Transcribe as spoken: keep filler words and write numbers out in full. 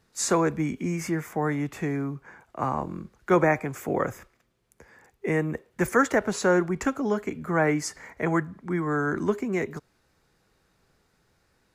so it'd be easier for you to um, go back and forth. In the first episode, we took a look at grace, and we're, we were looking at